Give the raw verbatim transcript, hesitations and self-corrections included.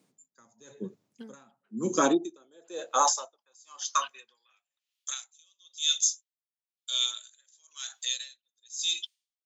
Pra nuk arriti ta merrte as atë pension shtatëdhjetë dollar. Pra kjo do të jetë uh, reforma e re në drejtësi